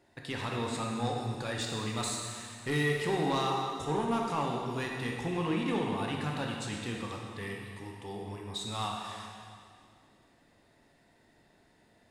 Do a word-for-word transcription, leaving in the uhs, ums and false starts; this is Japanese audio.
木春夫さんをお迎えしております。えー、今日はコロナ禍を終えて今後の医療の在り方について伺っていこうと思いますが、